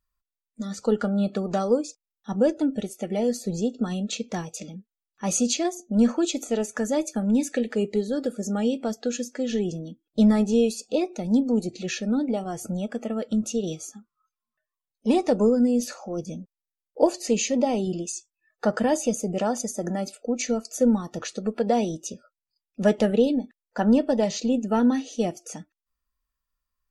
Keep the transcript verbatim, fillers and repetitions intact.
Насколько мне это удалось, об этом представляю судить моим читателям. А сейчас мне хочется рассказать вам несколько эпизодов из моей пастушеской жизни, и, надеюсь, это не будет лишено для вас некоторого интереса. Лето было на исходе. Овцы еще доились. Как раз я собирался согнать в кучу овцематок, чтобы подоить их. В это время ко мне подошли два махевца.